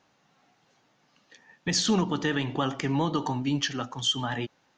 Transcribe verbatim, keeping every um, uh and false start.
Nessuno poteva in qualche modo convincerlo a consumare